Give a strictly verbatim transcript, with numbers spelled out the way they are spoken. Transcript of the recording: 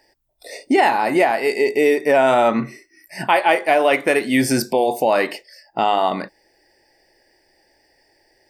Yeah, yeah. It, it, it, um, I, I, I like that it uses both like um,